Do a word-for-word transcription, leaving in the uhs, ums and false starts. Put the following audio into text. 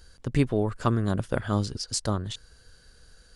The people were coming out of their houses, astonished.